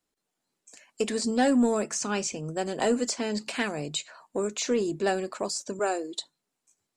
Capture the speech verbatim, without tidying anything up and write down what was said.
It was no more exciting than an overturned carriage or a tree blown across the road.